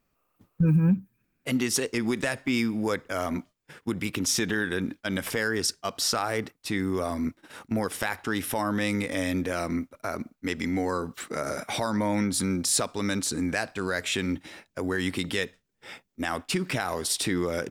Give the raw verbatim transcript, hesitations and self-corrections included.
Mhm. And is it would that be what, um, would be considered an a nefarious upside to, um, more factory farming and, um, um, maybe more, uh, hormones and supplements in that direction, uh, where you could get now two cows to, uh